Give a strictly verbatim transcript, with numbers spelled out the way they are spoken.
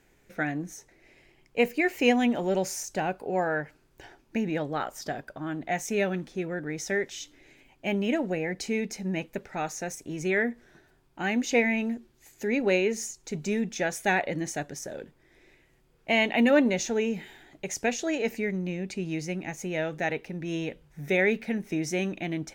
Friends, if you're feeling a little stuck or maybe a lot stuck on S E O and keyword research and need a way or two to make the process easier, I'm sharing three ways to do just that in this episode. And I know initially, especially if you're new to using S E O, that it can be very confusing and intimidating.